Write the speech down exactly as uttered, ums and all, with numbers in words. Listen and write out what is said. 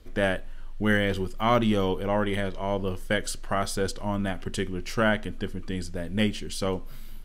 that. Whereas with audio, it already has all the effects processed on that particular track and different things of that nature. So